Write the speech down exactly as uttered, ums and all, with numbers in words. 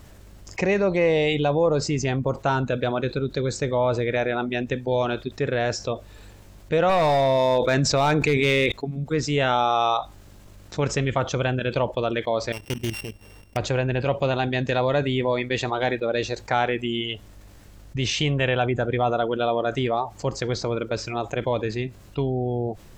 Credo che il lavoro sì sia importante, abbiamo detto tutte queste cose, creare l'ambiente buono e tutto il resto, però penso anche che comunque sia, forse mi faccio prendere troppo dalle cose, che dici? Faccio prendere troppo dall'ambiente lavorativo, invece magari dovrei cercare di, di scindere la vita privata da quella lavorativa? Forse questa potrebbe essere un'altra ipotesi? Tu